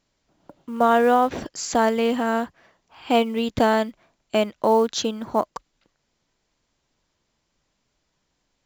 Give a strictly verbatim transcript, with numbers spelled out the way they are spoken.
Maarof Salleh, Henry Tan and Ow Chin Hock.